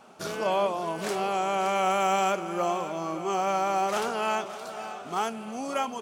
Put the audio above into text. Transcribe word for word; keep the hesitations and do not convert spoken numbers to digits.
خواهر را مرم من مورم